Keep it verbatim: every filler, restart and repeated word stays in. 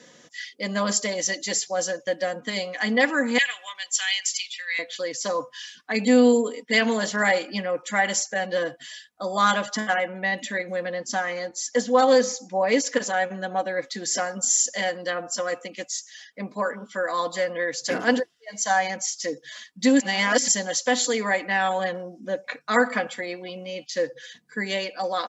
in those days, it just wasn't the done thing. I never had a woman science teacher, actually. So I do, Pamela's right, you know, try to spend a, a lot of time mentoring women in science, as well as boys, because I'm the mother of two sons. And um, so I think it's important for all genders to understand science, to do this, and especially right now in the our country, we need to create a lot